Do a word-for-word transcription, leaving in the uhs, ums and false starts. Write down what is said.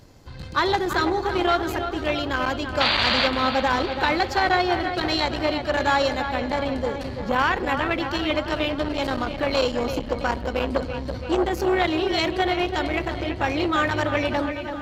அல்லது சமூக விரோத சக்திகளின் ஆதிக்கம் அதிகமாவதால் கள்ளச்சாராய விற்பனை அதிகரிக்கிறதா என கண்டறிந்து யார் நடவடிக்கை எடுக்க வேண்டும் என மக்களே யோசித்து பார்க்க வேண்டும். இந்த சூழலில் ஏற்கனவே தமிழகத்தில் பள்ளி மாணவர்களிடம்